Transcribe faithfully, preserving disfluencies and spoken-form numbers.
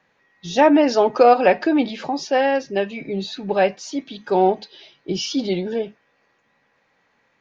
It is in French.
Jamais encore la Comédie-Française n'a vu une soubrette si piquante et si délurée.